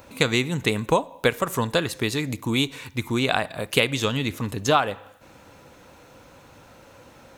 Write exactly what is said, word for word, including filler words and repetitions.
che avevi un tempo per far fronte alle spese di cui, di cui hai, che hai bisogno di fronteggiare.